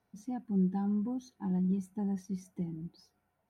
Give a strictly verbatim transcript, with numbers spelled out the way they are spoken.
Vase apuntant-vos a la llista d'assistents.